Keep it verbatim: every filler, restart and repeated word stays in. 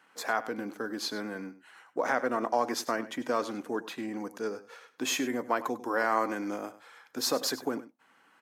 what's happened in Ferguson and what happened on August ninth, two thousand fourteen with the, the shooting of Michael Brown and the, the subsequent